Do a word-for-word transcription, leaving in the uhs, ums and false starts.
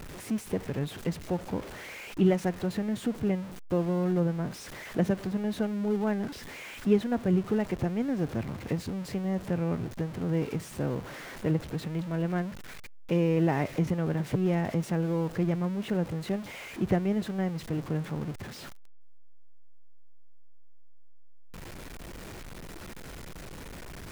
existe, pero es, es poco, y las actuaciones suplen todo lo demás. Las actuaciones son muy buenas, y es una película que también es de terror, es un cine de terror dentro de esto del expresionismo alemán. Eh, la escenografía es algo que llama mucho la atención, y también es una de mis películas favoritas.